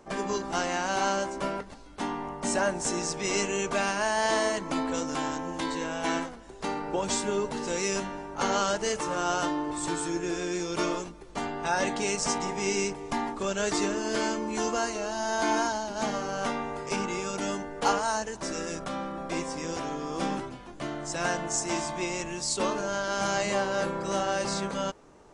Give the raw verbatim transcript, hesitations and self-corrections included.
Bu hayat sensiz bir ben kalınca boşluktayım adeta, süzülüyorum herkes gibi konacağım yuvaya. Eriyorum artık, bitiyorum sensiz bir sona yaklaşma.